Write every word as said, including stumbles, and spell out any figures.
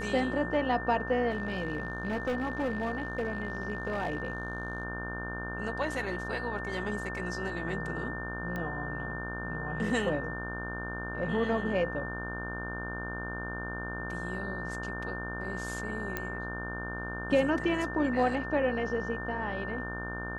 Céntrate en la parte del medio. No tengo pulmones, pero necesito aire. No puede ser el fuego porque ya me dijiste que no es un elemento, ¿no? No, no, no es el fuego. Es un objeto. Dios, ¿qué puede ser? ¿Qué no tiene pulmones, pero necesita aire?